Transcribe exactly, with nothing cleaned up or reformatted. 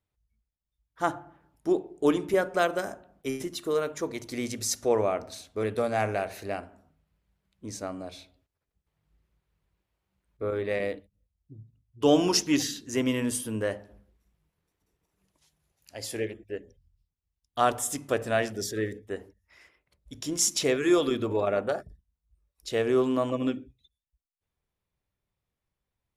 Ha, bu olimpiyatlarda estetik olarak çok etkileyici bir spor vardır. Böyle dönerler filan insanlar. Böyle donmuş bir zeminin üstünde. Ay, süre bitti. Artistik patinaj da süre bitti. İkincisi çevre yoluydu bu arada. Çevre yolunun anlamını